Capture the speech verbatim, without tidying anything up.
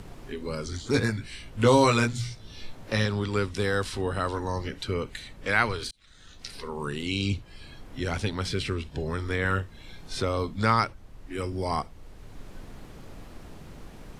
it was, in New Orleans, and we lived there for however long it took. And I was three. Yeah, I think my sister was born there, so not a lot